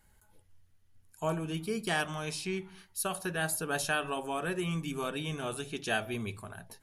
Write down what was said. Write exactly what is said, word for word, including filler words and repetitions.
آلودگی گرمایشی ساخت دست بشر را وارد این دیوارهی نازک جوی میکند.